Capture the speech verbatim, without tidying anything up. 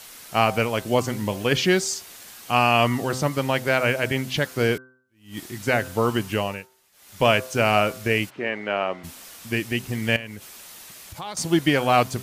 uh, that it like wasn't malicious um, or something like that. I, I didn't check the, the exact verbiage on it, but uh, they can um, they they can then possibly be allowed to